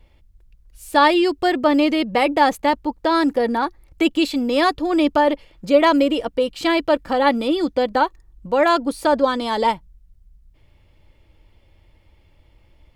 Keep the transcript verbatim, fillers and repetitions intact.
साई उप्पर बने दे बैड्ड आस्तै भुगतान करना ते किश नेहा थ्होने पर जेह्ड़ा मेरी अपेक्षाएं पर खरा नेईं उतरदा, बड़ा गुस्सा दोआने आह्‌ला ऐ।